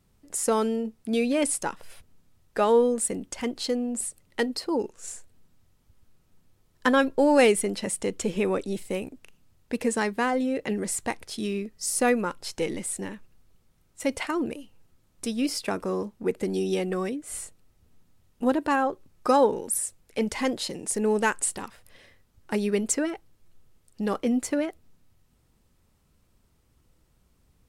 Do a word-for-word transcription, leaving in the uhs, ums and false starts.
It's on New Year stuff, goals, intentions, and tools. And I'm always interested to hear what you think, because I value and respect you so much, dear listener. So tell me, do you struggle with the New Year noise? What about goals, intentions, and all that stuff? Are you into it? Not into it?